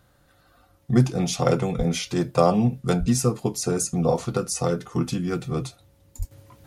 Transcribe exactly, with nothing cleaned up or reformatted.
Mitentscheidung entsteht dann, wenn dieser Prozess im Laufe der Zeit kultiviert wird.